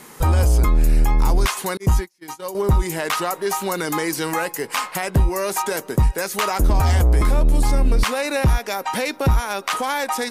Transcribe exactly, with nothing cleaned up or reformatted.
Listen, I was twenty-six years old when we had dropped this one amazing record. Had the world stepping, that's what I call epic. Couple summers later, I got paper I acquired.